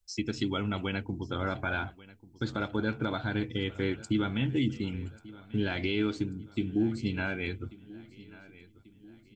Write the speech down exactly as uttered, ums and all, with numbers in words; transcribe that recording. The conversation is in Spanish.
necesitas igual una buena computadora para, pues, para poder trabajar eh, efectivamente y sin, sin lagueos, sin, sin bugs ni nada de eso.